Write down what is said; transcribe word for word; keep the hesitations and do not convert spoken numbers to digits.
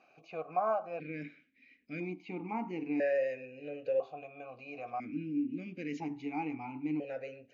Meet Your Mother, I Meet Your Mother, eh, non te lo so nemmeno dire, ma mm, non per esagerare, ma almeno una ventina